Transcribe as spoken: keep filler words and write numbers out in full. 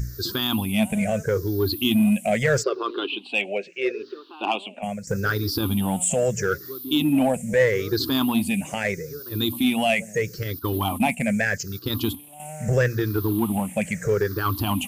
his family, Anthony Hunka, who was in, uh, Yaroslav Hunka, I should say, was in the House of Commons, the ninety-seven-year-old soldier, in North Bay. This family's in hiding, and they feel like they can't go out. And I can imagine, you can't just blend into the woodwork like you could in downtown